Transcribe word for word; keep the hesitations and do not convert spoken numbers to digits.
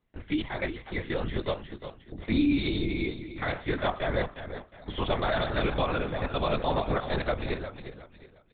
في حاجات كتير في أنشطة في حاجات كتير بتعمل خصوصا بقى مثلا البقرة اللي بقرة طبعا رحنا قبل كده